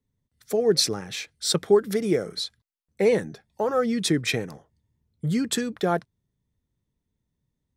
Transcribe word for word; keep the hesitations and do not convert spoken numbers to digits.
forward slash support videos and on our YouTube channel, youtube dot com